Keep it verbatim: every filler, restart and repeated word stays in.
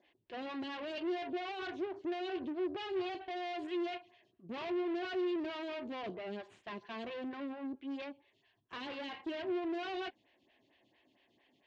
To małe niebożyczność długo nie pożyje, bo uno woda z sacharyną pije, a jakie uno